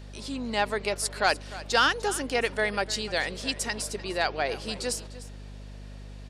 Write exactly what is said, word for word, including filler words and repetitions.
He never gets crud. John doesn't get it very much either, and he tends to be that way. He just